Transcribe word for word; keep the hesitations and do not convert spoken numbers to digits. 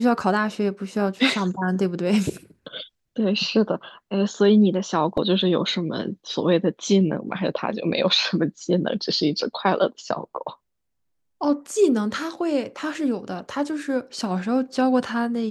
需要考大学，也不需要去上班，对不对？对，是的，哎，所以你的小狗就是有什么所谓的技能吗？还是它就没有什么技能，只是一只快乐的小狗？哦，技能它会，它是有的。它就是小时候教过它那